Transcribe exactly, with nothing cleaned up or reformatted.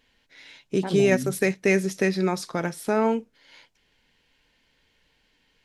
E que essa Amém. certeza esteja em nosso coração